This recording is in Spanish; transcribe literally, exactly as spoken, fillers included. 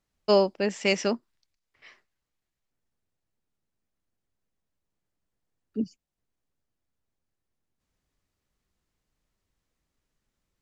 O pues eso.